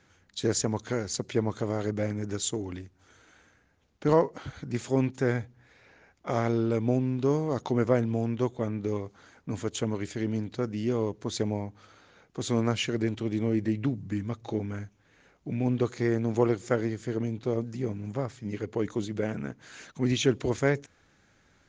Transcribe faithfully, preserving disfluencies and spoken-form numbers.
ce la siamo, sappiamo cavare bene da soli. Però di fronte al mondo, a come va il mondo quando non facciamo riferimento a Dio, possiamo, possono nascere dentro di noi dei dubbi. Ma come? Un mondo che non vuole fare riferimento a Dio non va a finire poi così bene. Come dice il profeta,